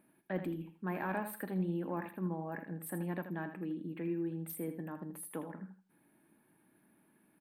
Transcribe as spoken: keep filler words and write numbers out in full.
Ydy, mae aros gyda ni wrth y môr yn syniad ofnadwy i rywun sydd yn ofn storm.